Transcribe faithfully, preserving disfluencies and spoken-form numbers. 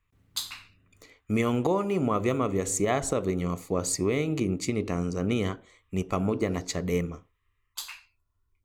Miongoni mwa vyama vya siasa vyenye wafuasi wengi nchini Tanzania ni pamoja na Chadema.